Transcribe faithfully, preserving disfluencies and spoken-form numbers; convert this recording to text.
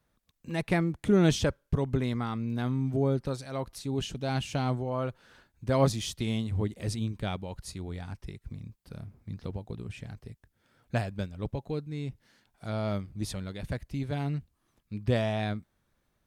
nekem különösebb problémám nem volt az elakciósodásával, de az is tény, hogy ez inkább akciójáték, mint, mint lopakodós játék. Lehet benne lopakodni, viszonylag effektíven, de